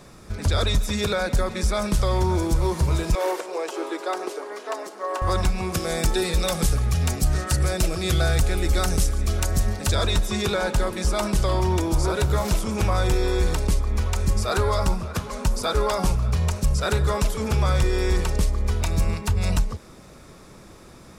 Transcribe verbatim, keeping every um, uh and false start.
Charity like I be Santa, only know for my show the counter. Body movement, they know that. Spend money like elegance. Charity like I be Santa, so they come to my aid. Sorry wow, sorry wow, so they come to my aid.